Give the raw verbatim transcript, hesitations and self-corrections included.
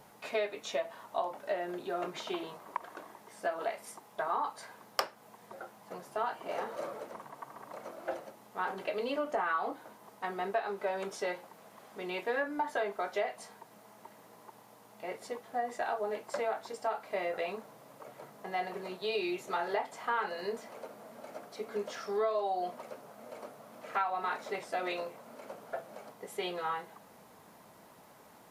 curvature of um, your machine. So let's start. So I'm going to start here. Right, I'm going to get my needle down, and remember I'm going to manoeuvre my sewing project, get it to a place that I want it to actually start curving, and then I'm going to use my left hand to control how I'm actually sewing the seam line.